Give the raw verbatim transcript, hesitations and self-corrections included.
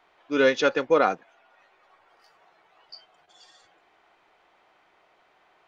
durante a temporada.